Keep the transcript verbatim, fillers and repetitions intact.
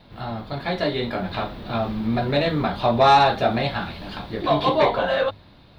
คนไข้ใจเย็นก่อนนะครับมันไม่ได้หมายความว่าจะไม่หายนะครับอย่าเพิ่งคิดไปก่อน